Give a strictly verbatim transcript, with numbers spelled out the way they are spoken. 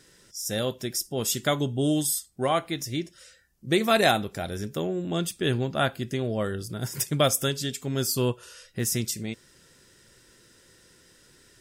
Celtics, pô, Chicago Bulls, Rockets, Heat, bem variado, caras. Então, mande pergunta. Ah, aqui tem o Warriors, né? Tem bastante gente que começou recentemente.